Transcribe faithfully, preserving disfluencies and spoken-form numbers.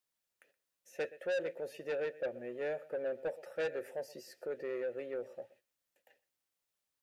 Cette toile est considérée par Meyer comme un portrait de Francisco de Rioja.